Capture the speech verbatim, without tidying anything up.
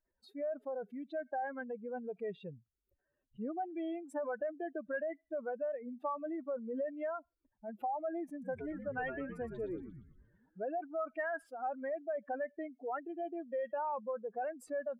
sphere for a future time and a given location. Human beings have attempted to predict the weather informally for millennia and formally since at least the nineteenth century. Weather forecasts are made by collecting quantitative data about the current state of